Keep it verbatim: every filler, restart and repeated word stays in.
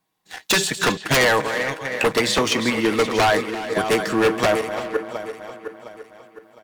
just to compare what their social media look like, what their career platform